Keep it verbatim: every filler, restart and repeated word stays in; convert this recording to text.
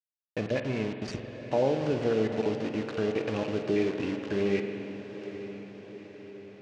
And that means all of the variables that you create and all the data that you create